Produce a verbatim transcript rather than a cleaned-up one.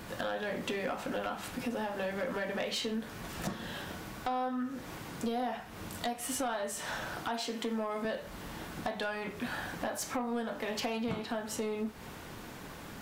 and I don't do often enough because I have no motivation. Um, yeah, exercise. I should do more of it. I don't. That's probably not going to change anytime soon.